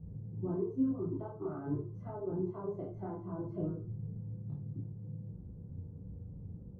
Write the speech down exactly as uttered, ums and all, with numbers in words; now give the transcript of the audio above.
搵朝唔得晚，餐搵餐食餐餐清